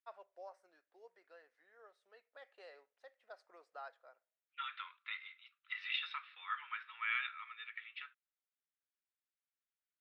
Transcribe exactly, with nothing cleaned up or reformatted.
grava, posta no YouTube, ganha views? Como é que é? Eu sempre tive essa curiosidade, cara. Não, então, tem, existe essa forma, mas não é a maneira que a gente